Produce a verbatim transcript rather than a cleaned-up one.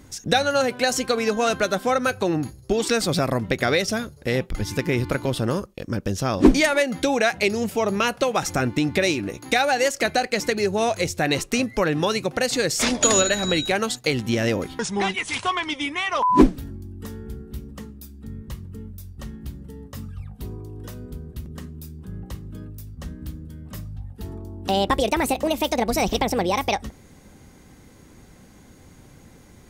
dándonos el clásico videojuego de plataforma con puzzles, o sea, rompecabezas. Eh, pensaste que dije otra cosa, ¿no? Eh, mal pensado. Y aventura en un formato bastante increíble. Cabe destacar que este videojuego está en Steam por el módico precio de cinco dólares americanos el día de hoy. ¡Cállese y tome mi dinero! Eh, papi, ahorita vamos a hacer un efecto, te lo puse de script para que no se me olvidara, pero...